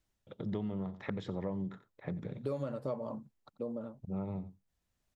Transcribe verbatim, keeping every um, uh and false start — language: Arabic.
دومينو، تحب شطرنج، تحب؟ دومنا طبعا. دومنا. اه.